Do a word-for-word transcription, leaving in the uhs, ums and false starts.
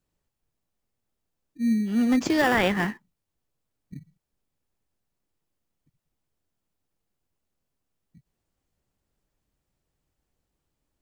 อืมมันชื่ออะไรคะ